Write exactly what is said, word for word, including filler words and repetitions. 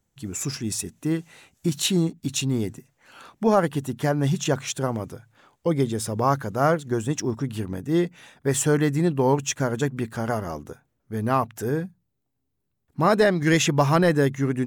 gibi suçlu hissetti. İçi, içini yedi. Bu hareketi kendine hiç yakıştıramadı. O gece sabaha kadar gözüne hiç uyku girmedi ve söylediğini doğru çıkaracak bir karar aldı. Ve ne yaptı? Madem güreşi bahane ederek yürüdüğünü